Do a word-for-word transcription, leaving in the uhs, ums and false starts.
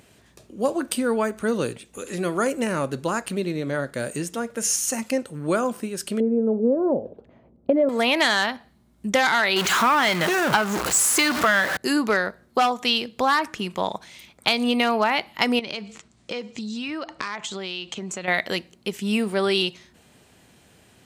What would cure white privilege? You know, right now, the black community in America is like the second wealthiest community in the world. In Atlanta, there are a ton yeah. of super, uber wealthy black people. And you know what? I mean, if if you actually consider, like, if you really